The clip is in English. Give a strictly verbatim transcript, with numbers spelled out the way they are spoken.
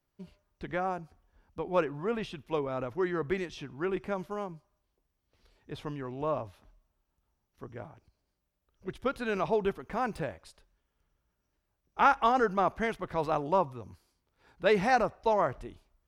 to God, but what it really should flow out of, where your obedience should really come from, is from your love for God, which puts it in a whole different context. I honored my parents because I loved them. They had authority.